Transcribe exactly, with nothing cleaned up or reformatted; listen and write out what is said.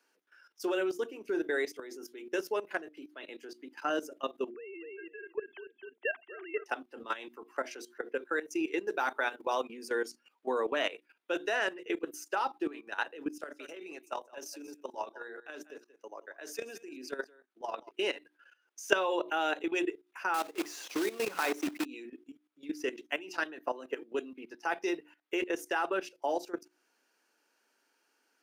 So when I was looking through the various stories this week, this one kind of piqued my interest because of the attempt to mine for precious cryptocurrency in the background while users were away. But then it would stop doing that. It would start behaving itself as soon as the logger, as the, the logger, as soon as the user logged in. So uh, it would have extremely high C P U usage anytime it felt like it wouldn't be detected. It established all sorts of